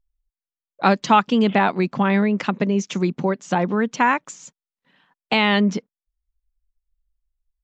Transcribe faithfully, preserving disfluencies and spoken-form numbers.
uh, talking about requiring companies to report cyber attacks. And